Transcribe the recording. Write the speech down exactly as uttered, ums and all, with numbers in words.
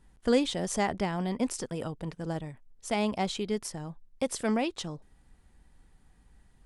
Felicia sat down and instantly opened the letter, saying as she did so, "It's from Rachel."